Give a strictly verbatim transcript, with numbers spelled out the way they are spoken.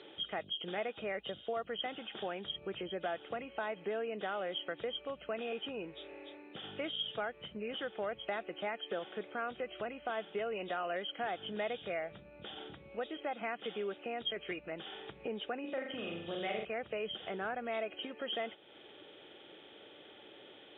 cut to Medicare to four percentage points, which is about twenty-five billion dollars for fiscal twenty eighteen. This sparked news reports that the tax bill could prompt a twenty-five billion dollars cut to Medicare. What does that have to do with cancer treatment? In twenty thirteen, when Medicare faced an automatic two percent